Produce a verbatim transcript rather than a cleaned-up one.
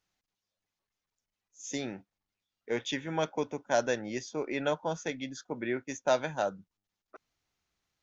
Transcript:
Sim, eu tive uma cutucada nisso e não consegui descobrir o que estava errado.